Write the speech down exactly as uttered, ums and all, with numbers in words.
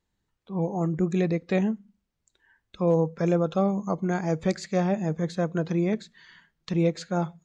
तो on to के लिए देखते हैं। तो पहले बताओ अपना एफ एक्स क्या है। एफ एक्स है अपना थ्री एक्स। थ्री एक्स का